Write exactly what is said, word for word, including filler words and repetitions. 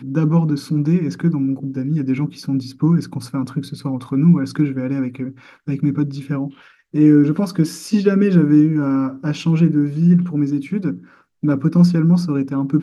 d'abord de sonder, est-ce que dans mon groupe d'amis, il y a des gens qui sont dispo? Est-ce qu'on se fait un truc ce soir entre nous? Ou est-ce que je vais aller avec, euh, avec mes potes différents? Et euh, je pense que si jamais j'avais eu à, à changer de ville pour mes études, bah, potentiellement, ça aurait été un peu